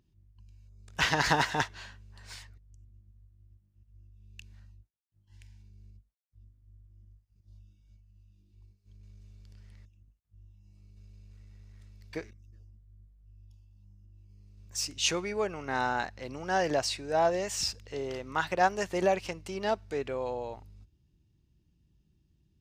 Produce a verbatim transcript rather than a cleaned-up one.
Que- sí, yo vivo en una, en una de las ciudades eh, más grandes de la Argentina, pero